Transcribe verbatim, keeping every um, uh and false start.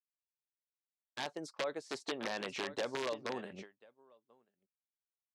Athens Clark assistant manager Deborah Lonin